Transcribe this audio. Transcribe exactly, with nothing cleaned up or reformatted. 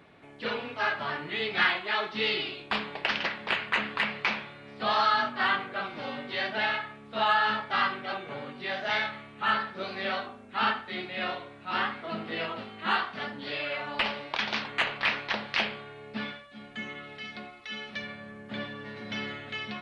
Chúng ta còn nghi ngại nhau chi? Xóa tan căm thù chia rẽ, xóa tan căm thù chia rẽ. Hát thương yêu, hát tình yêu, hát không thiếu, hát thật nhiều.